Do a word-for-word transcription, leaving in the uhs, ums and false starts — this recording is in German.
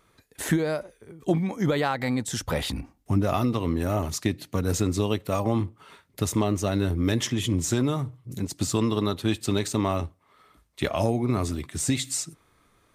für, um über Jahrgänge zu sprechen? Unter anderem, ja. Es geht bei der Sensorik darum, dass man seine menschlichen Sinne, insbesondere natürlich zunächst einmal die Augen, also die Gesichts